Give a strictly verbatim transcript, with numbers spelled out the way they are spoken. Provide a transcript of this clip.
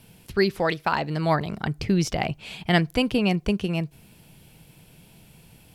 three forty-five in the morning on Tuesday. And I'm thinking and thinking and